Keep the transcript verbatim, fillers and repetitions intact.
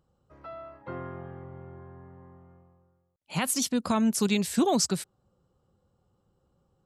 Herzlich willkommen zu den Führungsgef-